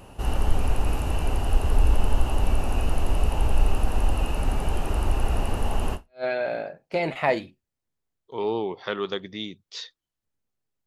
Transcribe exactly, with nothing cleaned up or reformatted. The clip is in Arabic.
آه كائن حي. اوه حلو، ده جديد.